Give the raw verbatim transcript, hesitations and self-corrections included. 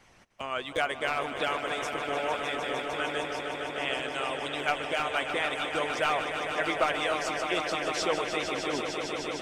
Uh, you got a guy who dominates the ball in, in Clemens, and uh, when you have a guy like that and he goes out, everybody else is itching to show what they can do.